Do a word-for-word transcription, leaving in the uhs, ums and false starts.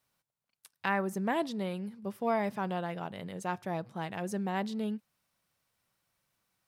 I was imagining, before I found out I got in, it was after I applied, I was imagining